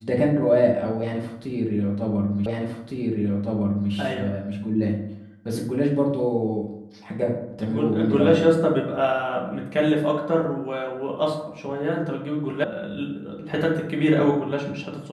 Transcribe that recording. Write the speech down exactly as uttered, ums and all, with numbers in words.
ده كان رقاق او يعني فطير يعتبر، مش يعني فطير يعتبر مش ايوه. مش جلاش. بس الجلاش برضو حاجة الجل- بتعمله جميل الجلاش يا قوي. اسطى بيبقى متكلف اكتر و... واصعب شويه. انت بتجيب الجلاش الحتت الكبيره قوي، الجلاش مش حتت